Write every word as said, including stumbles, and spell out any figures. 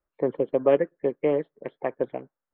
sense saber que aquest està casat.